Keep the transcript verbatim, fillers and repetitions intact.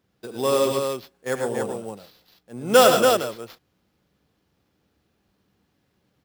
that loves every one of us. And none, none of us